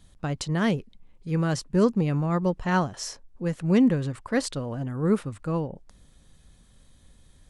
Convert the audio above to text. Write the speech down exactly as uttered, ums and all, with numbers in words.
By tonight you must build me a marble palace, with windows of crystal and a roof of gold."